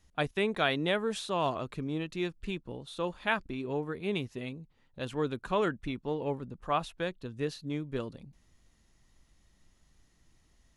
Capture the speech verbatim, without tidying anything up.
I think I never saw a community of people so happy over anything as were the colored people over the prospect of this new building.